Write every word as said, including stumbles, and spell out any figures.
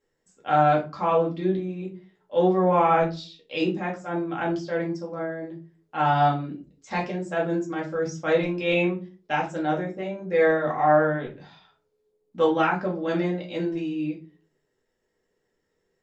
Uh, Call of Duty, Overwatch, Apex, I'm I'm starting to learn. Um, Tekken seven's my first fighting game. That's another thing. There are the lack of women in the